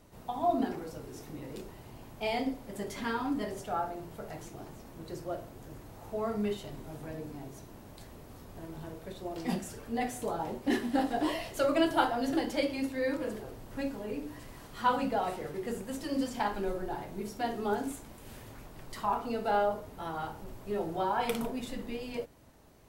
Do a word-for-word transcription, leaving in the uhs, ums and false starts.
all members of this community, and it's a town that is striving for excellence, which is what the core mission of Reading is. I don't know how to push along the next, next slide. So we're going to talk, I'm just going to take you through quickly how we got here, because this didn't just happen overnight. We've spent months talking about uh, you know, why and what we should be.